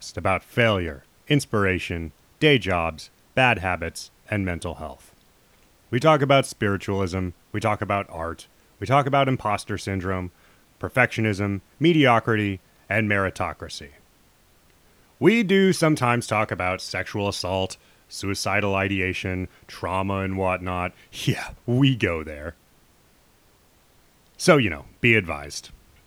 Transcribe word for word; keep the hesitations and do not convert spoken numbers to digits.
about failure, inspiration, day jobs, bad habits, and mental health. We talk about spiritualism, we talk about art, we talk about imposter syndrome, perfectionism, mediocrity, and meritocracy. We do sometimes talk about sexual assault, suicidal ideation, trauma, and whatnot. Yeah, we go there. So, you know, be advised.